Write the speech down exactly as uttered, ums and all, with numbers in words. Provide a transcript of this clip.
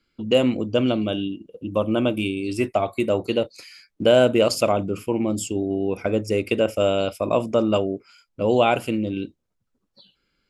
قدام قدام لما ال- البرنامج يزيد تعقيد او كده، ده بيأثر على البرفورمانس وحاجات زي كده. ف... فالافضل لو لو هو عارف ان ال...